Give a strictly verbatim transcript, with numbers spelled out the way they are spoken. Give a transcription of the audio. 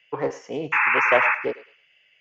recente que você acha que é